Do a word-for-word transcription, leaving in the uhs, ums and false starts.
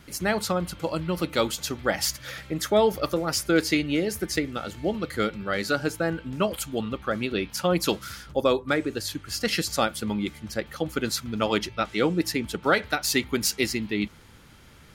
It's now time to put another ghost to rest. In twelve of the last thirteen years, the team that has won the curtain raiser has then not won the Premier League title. Although maybe the superstitious types among you can take confidence from the knowledge that the only team to break that sequence is indeed